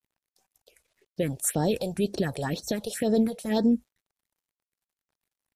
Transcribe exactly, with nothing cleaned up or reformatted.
Wenn zwei Entwickler gleichzeitig verwendet werden,